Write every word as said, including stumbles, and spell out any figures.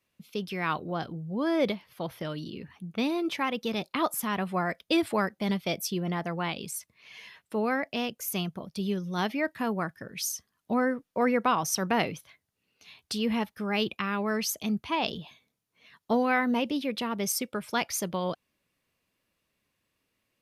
Figure out what would fulfill you, then try to get it outside of work if work benefits you in other ways. For example, do you love your coworkers or or your boss or both? Do you have great hours and pay? Or maybe your job is super flexible